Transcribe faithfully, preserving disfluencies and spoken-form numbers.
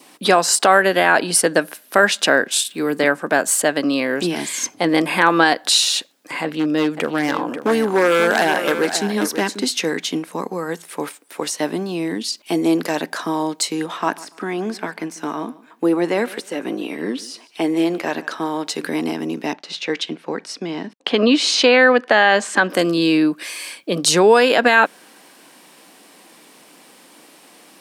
y'all started out, you said the first church, you were there for about seven years. Yes. And then how much have you moved have around? You moved around? We were uh, at Richland Hills Baptist Church in Fort Worth for, for seven years, and then got a call to Hot Springs, Arkansas. We were there for seven years, and then got a call to Grand Avenue Baptist Church in Fort Smith. Can you share with us something you enjoy about